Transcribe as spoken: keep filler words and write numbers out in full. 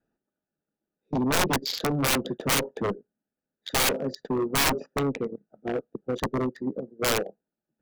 He needed someone to talk to, so as to avoid thinking about the possibility of war.